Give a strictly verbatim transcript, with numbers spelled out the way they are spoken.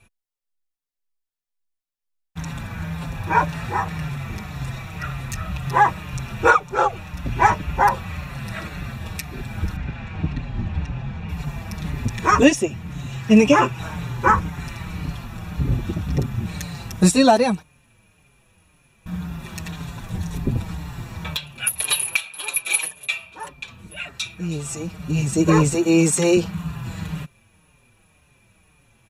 Lucy, in the gate. Lucy, lie down. Easy, easy, easy, easy.